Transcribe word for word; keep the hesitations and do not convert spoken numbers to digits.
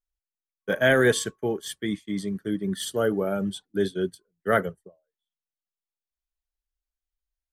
The area supports species including slowworms, lizards, and dragonflies.